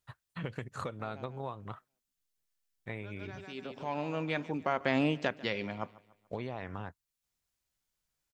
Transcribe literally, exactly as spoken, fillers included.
คนนอนก็ง่วงเนาะไอ้แล้วแล้วกีฬาสีของโรงเรียนคุณปาแปงนี่จัดใหญ่ไหมครับโอ้ยใหญ่มาก